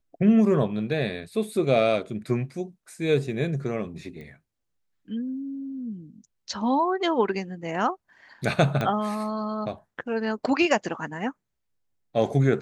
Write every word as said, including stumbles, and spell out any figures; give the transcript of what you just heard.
국물은 없는데 소스가 좀 듬뿍 쓰여지는 그런 음식이에요. 음, 전혀 모르겠는데요. 어, 어, 그러면 고기가 들어가나요? 어, 고기가